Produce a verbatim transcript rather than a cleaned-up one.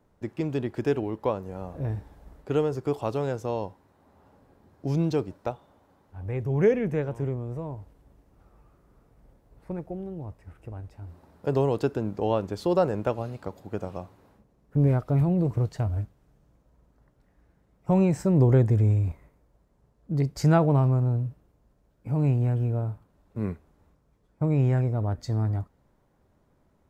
느낌들이 그대로 올 거 아니야. 네. 그러면서 그 과정에서 운 적 있다? 아, 내 노래를 내가 어. 들으면서 손에 꼽는 것 같아요. 그렇게 많지 않아. 너는 어쨌든 너가 이제 쏟아낸다고 하니까 곡에다가. 근데 약간 형도 그렇지 않아요? 형이 쓴 노래들이 이제 지나고 나면은 형의 이야기가 음. 형의 이야기가 맞지만 약